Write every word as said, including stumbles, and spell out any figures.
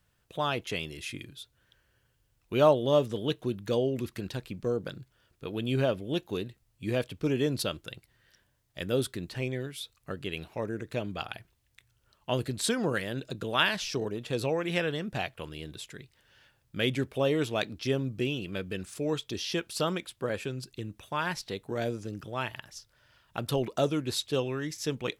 supply chain issues. We all love the liquid gold of Kentucky bourbon, but when you have liquid, you have to put it in something, and those containers are getting harder to come by. On the consumer end, a glass shortage has already had an impact on the industry. Major players like Jim Beam have been forced to ship some expressions in plastic rather than glass. I'm told other distilleries simply